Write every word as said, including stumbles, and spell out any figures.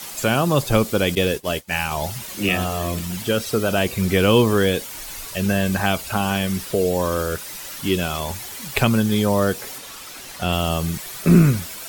So I almost hope that I get it like now, yeah, um, just so that I can get over it and then have time for, you know, coming to New York, um,